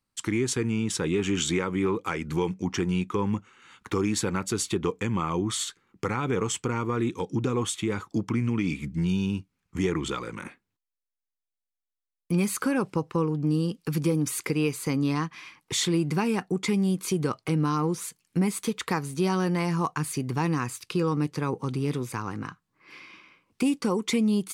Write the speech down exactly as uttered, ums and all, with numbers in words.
Vzkriesení sa Ježiš zjavil aj dvom učeníkom, ktorí sa na ceste do Emaus práve rozprávali o udalostiach uplynulých dní v Jeruzaleme. Neskoro popoludní, v deň vzkriesenia, šli dvaja učeníci do Emaus, mestečka vzdialeného asi dvanásť kilometrov od Jeruzalema. Títo učeníci